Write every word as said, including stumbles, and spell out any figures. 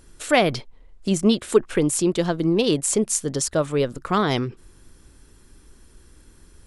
Fred, these neat footprints seem to have been made since the discovery of the crime.